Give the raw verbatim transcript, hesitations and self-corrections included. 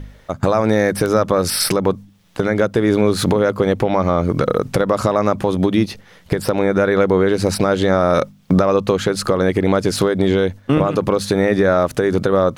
Hlavne cez zápas, lebo ten negativizmus bohu ako nepomáha. Treba chalana povzbudiť, keď sa mu nedarí, lebo vie, že sa snaží a dáva do toho všetko, ale niekedy máte svoje dni, že mm-hmm. vám to proste nejde a vtedy to treba